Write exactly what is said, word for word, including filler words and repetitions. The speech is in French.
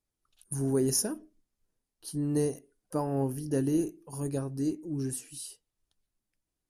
Vous voyez ça, qu'il n'ait pas envie d'aller regarder où je suis.